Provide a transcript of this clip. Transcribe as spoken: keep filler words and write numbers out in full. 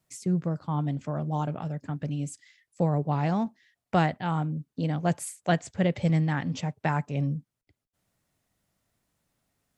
super common for a lot of other companies for a while. But, um, you know, let's, let's put a pin in that and check back in